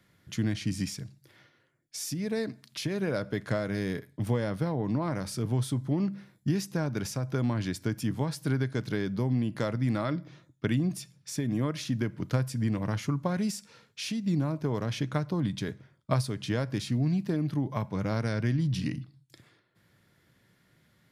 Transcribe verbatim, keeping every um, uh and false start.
și zise: Sire, cererea pe care voi avea onoarea să vă supun este adresată majestății voastre de către domnii cardinali, prinți, seniori și deputați din orașul Paris și din alte orașe catolice, asociate și unite într-o apărare a religiei.